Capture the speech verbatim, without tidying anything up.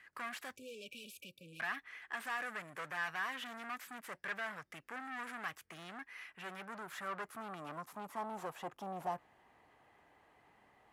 konštatuje lekárska komora a zároveň dodáva, že nemocnice prvého typu môžu mať tým, že nebudú všeobecnými nemocnicami so všetkými základnými